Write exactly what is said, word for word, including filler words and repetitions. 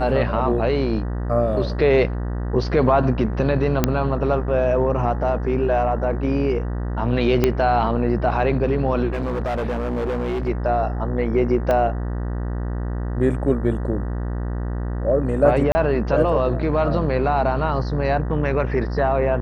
अरे हाँ हाँ वो। भाई। हाँ उसके उसके बाद कितने दिन अपना मतलब अ, वो रहा था, फील रह रहा था कि हमने ये जीता, हमने जीता। हर एक गली मोहल्ले में बता रहे थे हमें, मेले में ये जीता, हमने ये जीता। बिल्कुल बिल्कुल। और मेला भाई जितना यार होता है चलो, सब। अब की बार जो हाँ मेला आ रहा ना, उसमें यार तुम एक बार फिर से आओ यार।